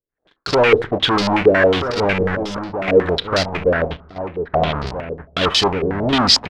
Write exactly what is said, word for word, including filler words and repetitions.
close between you guys and you guys are prepped that um, I should at least